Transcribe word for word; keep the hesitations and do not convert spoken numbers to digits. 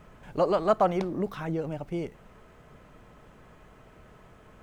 แล้วแล้วตอนนี้ลูกค้าเยอะไหมครับพี่